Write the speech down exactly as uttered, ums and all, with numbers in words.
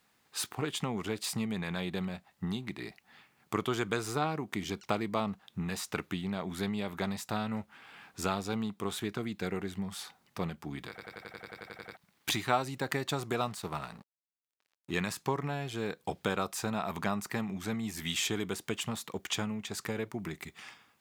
Společnou řeč s nimi nenajdeme nikdy, protože bez záruky, že Taliban nestrpí na území Afghánistánu zázemí pro světový terorismus, to nepůjde. Přichází také čas bilancování. Je nesporné, že operace na afghánském území zvýšily bezpečnost občanů České republiky.